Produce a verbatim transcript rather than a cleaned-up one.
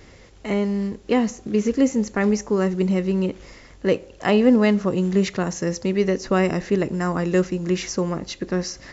and yes basically since primary school I've been having it. Like I even went for English classes, maybe that's why I feel like now I love English so much, because